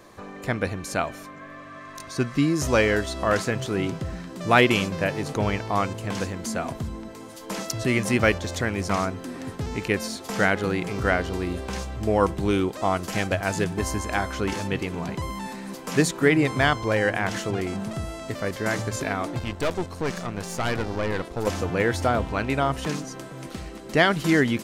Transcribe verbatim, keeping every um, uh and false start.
Kemba himself. So these layers are essentially lighting that is going on Kemba himself. So you can see if I just turn these on, it gets gradually and gradually more blue on Kemba, as if this is actually emitting light. This gradient map layer actually, if I drag this out, if you double click on the side of the layer to pull up the layer style blending options, down here you